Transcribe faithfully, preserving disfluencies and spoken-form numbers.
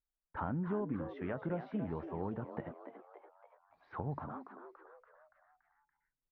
誕生日の主役らしい装いだって。そうかな。